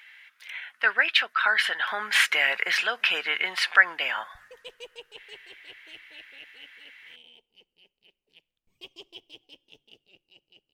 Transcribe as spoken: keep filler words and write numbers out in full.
The Rachel Carson homestead is located in Springdale.